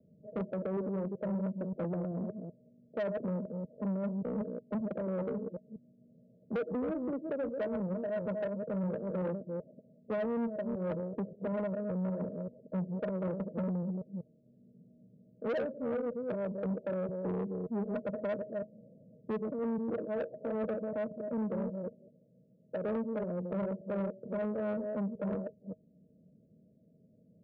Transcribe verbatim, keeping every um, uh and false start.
que se veía tan desesperada, judgment, and mercy, and clarity. But these he should have done as a husband at earth, running forward to stand up the night and follow the enemy. What if you said in Pharisees, you have a purpose, you came to outside of us and death, but inside there is both wonder and sight.